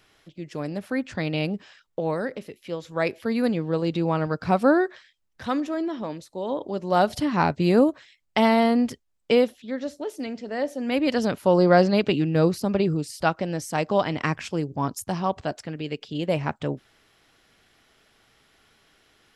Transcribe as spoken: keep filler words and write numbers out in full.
you join the free training, or if it feels right for you and you really do want to recover, come join the homeschool. Would love to have you. And if you're just listening to this and maybe it doesn't fully resonate, but you know somebody who's stuck in this cycle and actually wants the help, that's going to be the key. They have to